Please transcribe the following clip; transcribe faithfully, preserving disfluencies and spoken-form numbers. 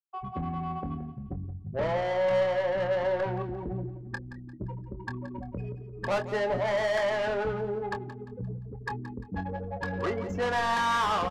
Clutching hands, reaching out.